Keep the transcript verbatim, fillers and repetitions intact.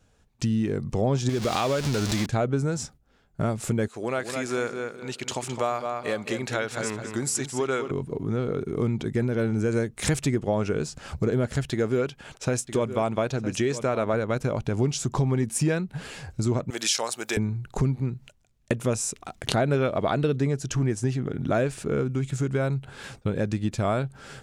die Branche, die wir bearbeiten, also Digitalbusiness, ja, von der Corona-Krise nicht getroffen war, eher im Gegenteil fast begünstigt wurde und generell eine sehr, sehr kräftige Branche ist oder immer kräftiger wird. Das heißt, dort waren weiter Budgets da, da war weiter auch der Wunsch zu kommunizieren. So hatten wir die Chance, mit den Kunden etwas kleinere, aber andere Dinge zu tun, die jetzt nicht live äh, durchgeführt werden, sondern eher digital.